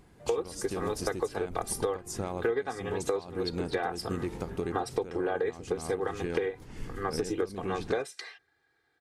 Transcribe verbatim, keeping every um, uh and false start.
que son los tacos al pastor. Creo que también en Estados Unidos pues ya son más populares, entonces seguramente, no sé si los conozcas.